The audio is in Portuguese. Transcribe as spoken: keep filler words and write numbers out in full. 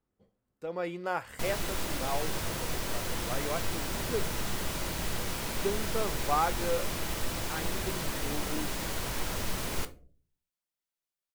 Estamos aí na reta final. Eu acho que nunca vi tanta vaga ainda em jogo